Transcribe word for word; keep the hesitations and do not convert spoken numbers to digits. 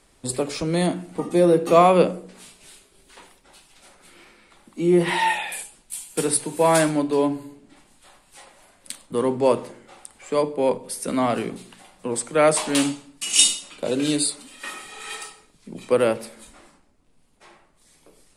Так що ми попили кави і приступаємо до, до роботи. Все по сценарію. Розкреслюємо карніз і вперед.